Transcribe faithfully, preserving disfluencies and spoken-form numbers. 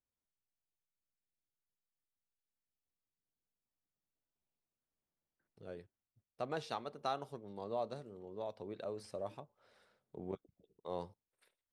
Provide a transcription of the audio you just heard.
ايوه. طب ماشي، عامة تعالى نخرج من الموضوع ده لأن الموضوع طويل قوي الصراحة. و... اه